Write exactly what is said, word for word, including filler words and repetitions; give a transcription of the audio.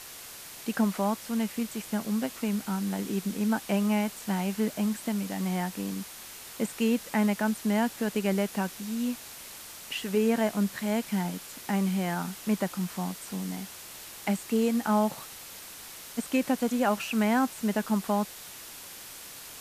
Die Komfortzone fühlt sich sehr unbequem an, weil eben immer Enge, Zweifel, Ängste mit einhergehen. Es geht eine ganz merkwürdige Lethargie, Schwere und Trägheit einher mit der Komfortzone. Es gehen auch, es geht tatsächlich auch Schmerz mit der Komfortzone